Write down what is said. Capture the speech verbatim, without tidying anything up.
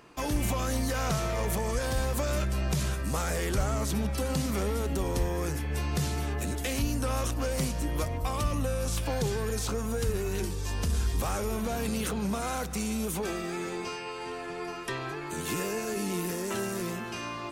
Van jou forever, maar helaas moeten we door. En één dag weten we alles voor is geweest. Waren wij niet gemaakt hiervoor? Yeah, yeah.